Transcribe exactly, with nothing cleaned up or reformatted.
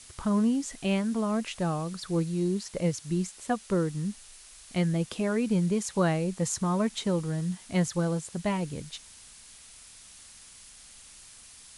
Ponies and large dogs were used as beasts of burden, and they carried in this way the smaller children as well as the baggage.